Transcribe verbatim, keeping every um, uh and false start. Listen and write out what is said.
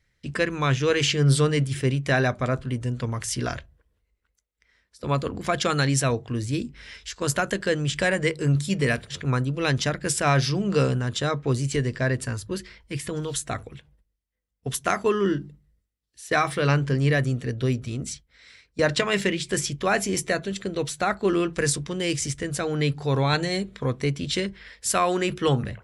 picări majore și în zone diferite ale aparatului dentomaxilar. Stomatologul face o analiză a ocluziei și constată că în mișcarea de închidere, atunci când mandibula încearcă să ajungă în acea poziție de care ți-am spus, există un obstacol. Obstacolul se află la întâlnirea dintre doi dinți, iar cea mai fericită situație este atunci când obstacolul presupune existența unei coroane protetice sau a unei plombe.